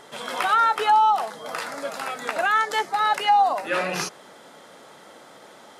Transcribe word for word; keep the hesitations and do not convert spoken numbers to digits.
Fabio! Grande Fabio!